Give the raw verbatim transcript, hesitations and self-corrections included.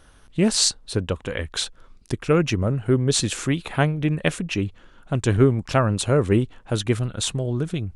"Yes," said Doctor X, "the clergyman whom Missus Freak hanged in effigy, and to whom Clarence Hervey has given a small living."